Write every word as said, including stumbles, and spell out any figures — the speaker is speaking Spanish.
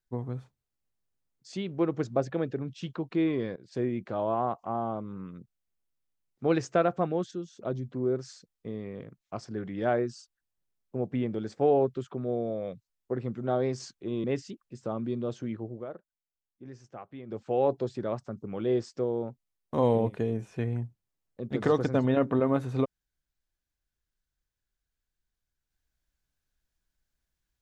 Pues, Sí, bueno, pues básicamente era un chico que se dedicaba a mm, molestar a famosos, a youtubers, eh, a celebridades, como pidiéndoles fotos, como por ejemplo una vez eh, Messi, que estaban viendo a su hijo jugar y les estaba pidiendo fotos y era bastante molesto. oh, ok, eh, sí. Y entonces, creo que pues en su- también el problema es hacerlo